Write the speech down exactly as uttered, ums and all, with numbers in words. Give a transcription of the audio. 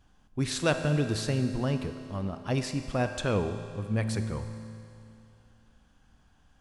We slept under the same blanket on the icy plateau of Mexico.